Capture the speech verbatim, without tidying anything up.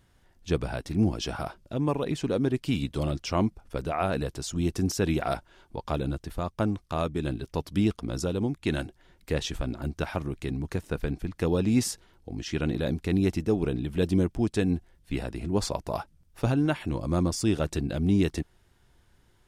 جبهات المواجهة. أما الرئيس الأمريكي دونالد ترامب فدعا إلى تسوية سريعة، وقال أن اتفاقا قابلا للتطبيق ما زال ممكنا، كاشفا عن تحرك مكثف في الكواليس ومشيرا إلى إمكانية دور لفلاديمير بوتين في هذه الوساطة. فهل نحن أمام صيغة أمنية